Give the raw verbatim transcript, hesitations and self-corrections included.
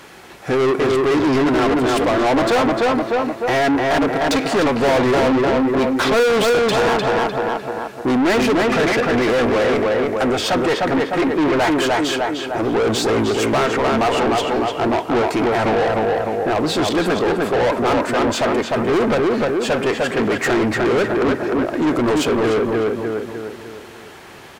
who is breathing in and out of the spirometer, and at a particular volume, we close the tap, we measure the pressure in the airway, and the subject completely relaxes. In other words, the respiratory muscles are not working at all. Now, this is difficult for an untrained subject to do, but subjects can be trained to do it. You can also do it.